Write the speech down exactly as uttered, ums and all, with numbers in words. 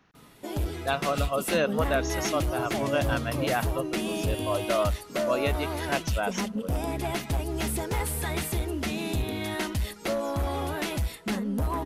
در حال حاضر ما در سه سال تحقق عملی اهداف توسعه پایدار باید یک خط رسم کنیم.